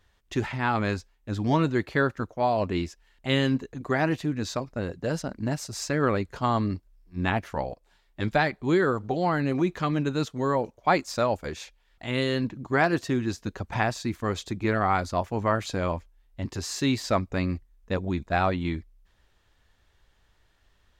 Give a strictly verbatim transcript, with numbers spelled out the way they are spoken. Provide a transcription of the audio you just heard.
to have as, as one of their character qualities. And gratitude is something that doesn't necessarily come natural. In fact, we are born and we come into this world quite selfish. And gratitude is the capacity for us to get our eyes off of ourselves and to see something that we value.